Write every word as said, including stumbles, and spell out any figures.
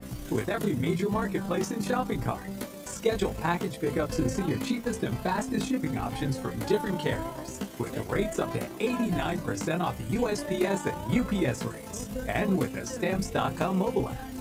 with every major marketplace and shopping cart. Schedule package pickups and see your cheapest and fastest shipping options from different carriers, with the rates up to eighty-nine percent off the U S P S and U P S rates, and with the Stamps dot com mobile app.